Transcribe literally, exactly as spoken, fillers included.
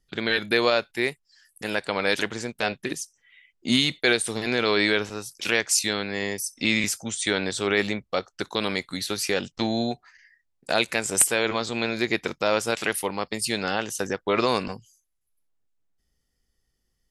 primer debate en la Cámara de Representantes, y pero esto generó diversas reacciones y discusiones sobre el impacto económico y social. ¿Tú alcanzaste a ver más o menos de qué trataba esa reforma pensional? ¿Estás de acuerdo o no?